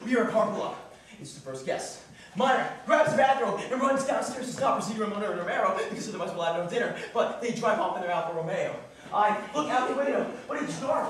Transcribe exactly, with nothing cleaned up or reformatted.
We are Carpola. It's the first guest. Minor grabs the bathrobe and runs downstairs to stop Rosita, Ramona, and Romero because of the much well-known dinner, but they drive off in their Alfa Romeo. I look out the window, but it's dark.